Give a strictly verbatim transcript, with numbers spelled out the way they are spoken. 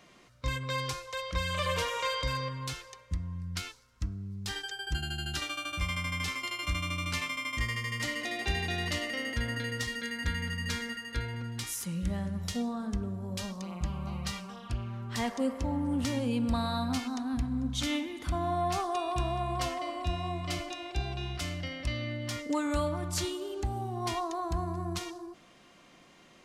虽然花落，还会红蕊满枝头。我若寂寞，